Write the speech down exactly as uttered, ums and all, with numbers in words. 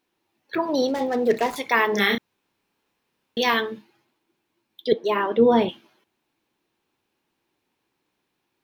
พรุ่งนี้มันวันหยุดราชการนะ ยัง หยุดยาวด้วย